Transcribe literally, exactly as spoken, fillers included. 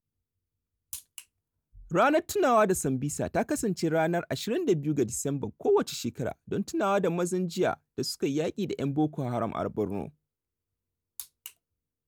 Ranar Tunawa da Sambisa ta kasance ranar ashirin da biyu ga Disamban kowace shekara don tunawa da mazan jiya da suka yi yaƙi da ‘yan Boko Haram a Borno.